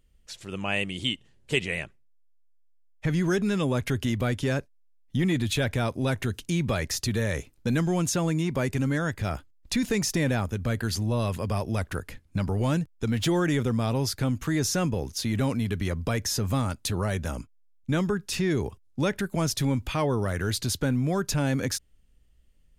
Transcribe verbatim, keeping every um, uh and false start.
for the Miami Heat. K J M. Have you ridden an electric e-bike yet? You need to check out Lectric E-Bikes today, the number one selling e-bike in America. Two things stand out that bikers love about Lectric. Number one, the majority of their models come pre-assembled, so you don't need to be a bike savant to ride them. Number two, Lectric wants to empower riders to spend more time ex-